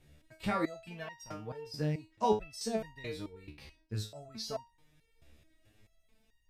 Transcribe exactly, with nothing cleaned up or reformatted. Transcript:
Karaoke nights on Wednesday, open seven days a week. There's always something.